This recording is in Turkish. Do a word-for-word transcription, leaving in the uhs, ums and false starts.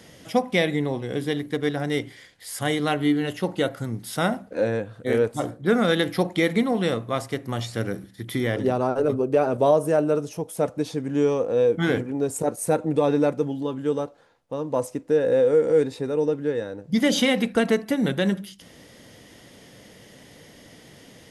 Çok gergin oluyor. Özellikle böyle hani sayılar birbirine çok yakınsa, E, e, evet. değil mi? Öyle çok gergin oluyor basket maçları kötü yerde. Yani aynen, bu- yani bazı yerlerde çok sertleşebiliyor. E, Evet. birbirine sert, sert müdahalelerde bulunabiliyorlar falan. Baskette e, ö- öyle şeyler olabiliyor yani. Bir de şeye dikkat ettin mi? Benim